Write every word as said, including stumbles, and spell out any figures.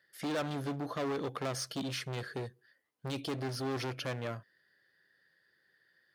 "Chwilami wybuchały oklaski i śmiechy, niekiedy złorzeczenia."